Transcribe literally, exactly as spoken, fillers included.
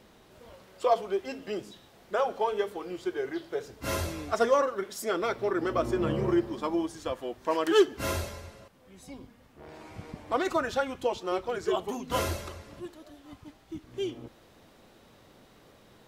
So as we dey eat beans, now we come here for news say they rape person. Mm. As I you see and now I can't remember saying that you rape Osago sister for primary school. You see me? I mean, can shine you touch now? I can't say.